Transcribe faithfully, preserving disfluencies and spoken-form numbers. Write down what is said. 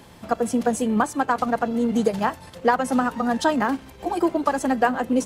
Kapansin-pansing mas matapang na paninindigan niya laban sa mga hakbangan China kung ikukumpara sa nagdaang administrasyon.